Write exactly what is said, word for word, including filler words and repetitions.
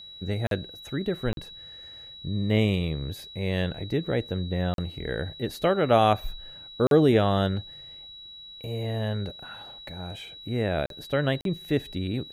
they had three different names, and I did write them down here. It started off early on, and oh gosh, yeah, it started in nineteen fifty.